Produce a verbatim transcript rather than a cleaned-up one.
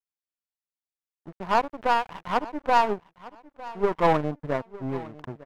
How did the guy? How did the guy feel going into that series?